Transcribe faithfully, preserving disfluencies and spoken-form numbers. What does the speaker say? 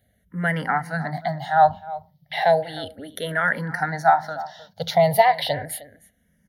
money off of, and, and how how we, we gain our income is off of the transactions.